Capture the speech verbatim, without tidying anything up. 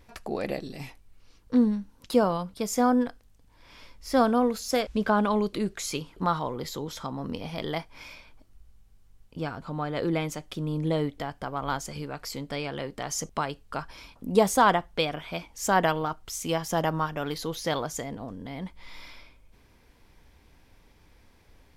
jatkuu edelleen. Mm, joo, ja se on, se on ollut se, mikä on ollut yksi mahdollisuus homomiehelle ja homoille yleensäkin, niin löytää tavallaan se hyväksyntä ja löytää se paikka ja saada perhe, saada lapsia, saada mahdollisuus sellaiseen onneen.